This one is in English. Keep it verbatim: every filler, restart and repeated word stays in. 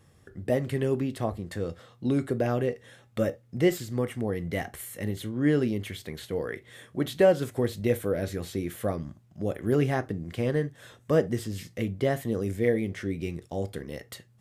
Ben Kenobi talking to Luke about it, but this is much more in-depth, and it's a really interesting story, which does, of course, differ, as you'll see, from what really happened in canon, but this is a definitely very intriguing alternate